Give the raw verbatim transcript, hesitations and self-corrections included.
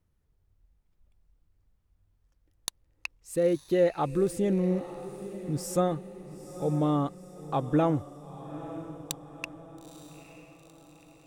Sɛ yɛkɛ abulosie nu nsã ɔma ablamu.